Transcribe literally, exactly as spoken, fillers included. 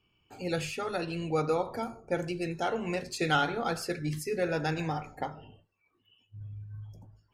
E lasciò la Linguadoca per diventare un mercenario al servizio della Danimarca.